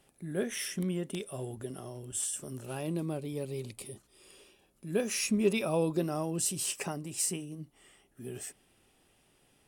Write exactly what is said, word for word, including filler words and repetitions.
Lösch mir die Augen aus von Rainer Maria Rilke. Lösch mir die Augen aus, ich kann dich sehen. Wir